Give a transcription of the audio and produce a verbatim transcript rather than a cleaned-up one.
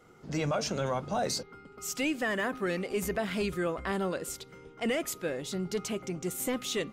the emotion in the right place. Steve Van Apperen is a behavioural analyst, an expert in detecting deception.